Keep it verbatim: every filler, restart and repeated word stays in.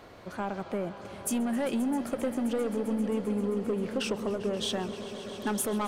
Харгате. Тимеге имут хатетем же булгунды буйлуга ихы шохалагыша. Нам салма